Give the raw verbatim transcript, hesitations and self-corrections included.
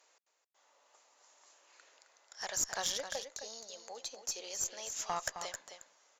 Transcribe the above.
Расскажи какие-нибудь интересные факты.